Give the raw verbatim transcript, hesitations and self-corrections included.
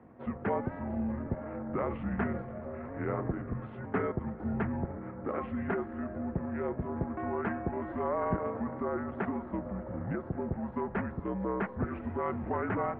Поцелуй, даже если я найду себе другую, даже если буду я тону в твоих глазах. Я пытаюсь все забыть, но не смогу забыть за нас. Между нами война,